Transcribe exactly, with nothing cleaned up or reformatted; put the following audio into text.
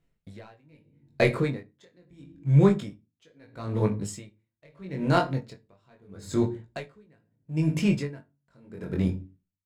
ꯌꯥꯔꯤꯉꯩ ꯑꯩꯈꯣꯏꯅ ꯆꯠꯅꯕꯤ ꯃꯣꯏꯒꯤ ꯆꯠꯅ ꯀꯥꯡꯂꯣꯟ ꯑꯁꯤ ꯑꯩꯈꯣꯏꯅ ꯉꯥꯛꯅ ꯆꯠꯄ ꯍꯥꯏꯕꯃꯁꯨ ꯑꯩꯈꯣꯏꯅ ꯅꯤꯡꯊꯤꯖꯅ ꯈꯪꯒꯗꯕꯅꯤ꯫